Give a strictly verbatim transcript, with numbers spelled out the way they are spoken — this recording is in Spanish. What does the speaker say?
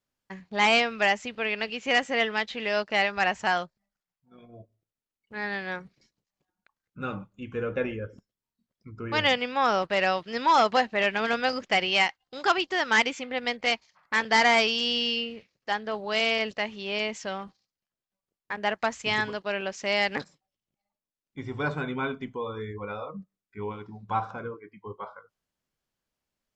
Ah, la hembra, sí, porque no quisiera ser el macho y luego quedar embarazado. No. No, no, no. No, y pero ¿qué harías en tu vida? Bueno, ni modo, pero, ni modo, pues, pero no, no me gustaría. Un cabito de mar y simplemente andar ahí dando vueltas y eso, andar ¿Y si, fu- paseando por el océano. y si fueras un animal tipo de volador? Que vuela tipo un pájaro, ¿qué tipo de pájaro?